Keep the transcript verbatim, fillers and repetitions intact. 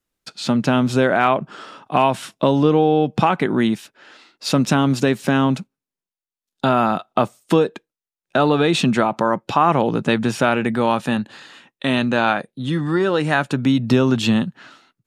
Sometimes they're out off a little pocket reef. Sometimes they've found uh, a foot elevation drop or a pothole that they've decided to go off in. And uh, you really have to be diligent